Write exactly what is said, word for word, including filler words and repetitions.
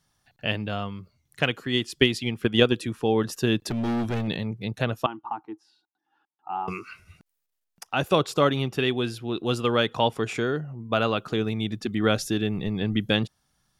and um, kind of create space even for the other two forwards to to move and, and, and kind of find pockets. Um, I thought starting him today was was the right call for sure. Barella clearly needed to be rested and, and, and be benched.